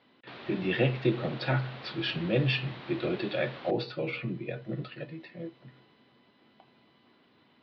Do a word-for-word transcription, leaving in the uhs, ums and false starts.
Der direkte Kontakt zwischen Menschen bedeutet einen Austausch von Werten und Realitäten.